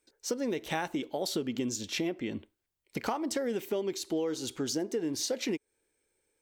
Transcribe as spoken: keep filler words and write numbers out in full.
something that Kathy also begins to champion. The commentary the film explores is presented in such an